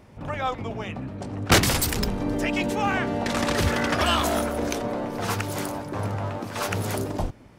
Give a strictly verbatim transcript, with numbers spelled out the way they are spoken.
Bring home the win. Taking fire!